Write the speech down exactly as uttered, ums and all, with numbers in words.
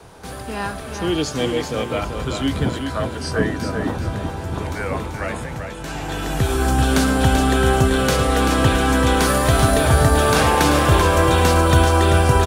Yeah. yeah. So we just name it like that because we can compensate a little bit on the pricing.